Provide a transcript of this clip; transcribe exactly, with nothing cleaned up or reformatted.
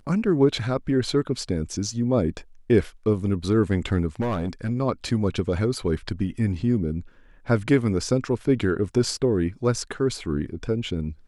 under which happier circumstances you might, if of an observing turn of mind and not too much of a housewife to be inhuman, have given the central figure of this story less cursory attention.